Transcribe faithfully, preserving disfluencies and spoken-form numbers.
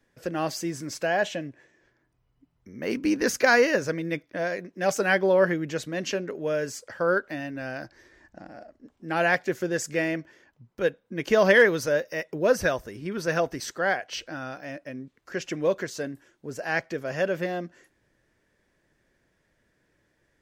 with an off-season stash, and maybe this guy is. I mean, Nick, uh, Nelson Agholor, who we just mentioned, was hurt and uh, uh, not active for this game, but N'Keal Harry was a was healthy. He was a healthy scratch, uh, and, and Christian Wilkerson was active ahead of him.